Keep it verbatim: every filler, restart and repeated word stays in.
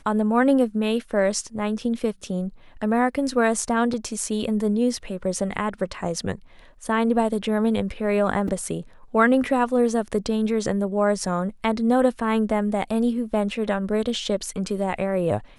On the morning of May first, nineteen fifteen, Americans were astounded to see in the newspapers an advertisement, signed by the German Imperial Embassy, warning travelers of the dangers in the war zone and notifying them that any who ventured on British ships into that area